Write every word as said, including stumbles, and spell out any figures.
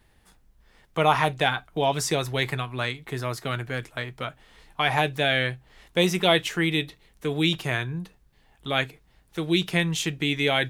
But I had that, well, obviously I was waking up late because I was going to bed late, but I had the, basically I treated the weekend, like the weekend should be the,